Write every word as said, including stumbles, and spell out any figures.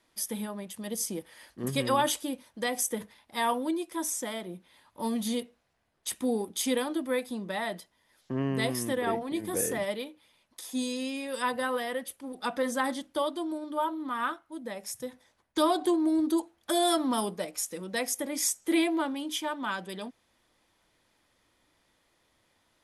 Dexter realmente merecia. Porque uhum. eu acho que Dexter é a única série onde, tipo, tirando Breaking Bad, hum, Dexter é a única Bad. série que a galera, tipo, apesar de todo mundo amar o Dexter, todo mundo ama o Dexter. O Dexter é extremamente amado. Ele é um